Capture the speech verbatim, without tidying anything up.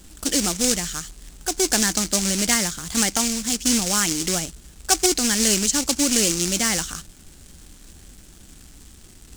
คนอื่นมาพูดอะคะก็พูดกับนาตรงๆเลยไม่ได้หรอคะทำไมต้องให้พี่มาว่าอย่างนี้ด้วยก็พูดตรงนั้นเลยไม่ชอบก็พูดเลยอย่างนี้ไม่ได้หรอคะ